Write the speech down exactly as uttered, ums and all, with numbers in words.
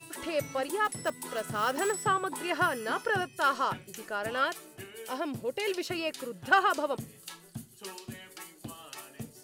प्रकोष्ठे पर्याप्तप्रसाधनसामग्र्यः न प्रदत्ताः इति कारणात् अहं होटेल् विषये क्रुद्धः अभवम्।